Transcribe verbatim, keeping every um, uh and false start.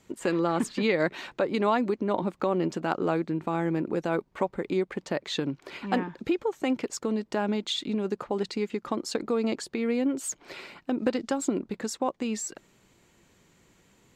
in last year. But, you know, I would not have gone into that loud environment without proper ear protection. Yeah. And people think it's going to damage, you know, the quality of your concert going experience. Um, but it doesn't, because what these